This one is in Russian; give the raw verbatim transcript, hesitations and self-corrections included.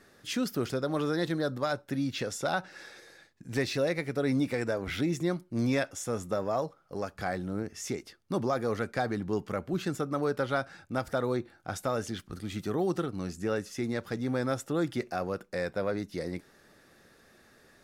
Чувствую, что это может занять у меня два-три часа для человека, который никогда в жизни не создавал локальную сеть. Ну, благо уже кабель был пропущен с одного этажа на второй. Осталось лишь подключить роутер, но сделать все необходимые настройки, а вот этого ведь я не...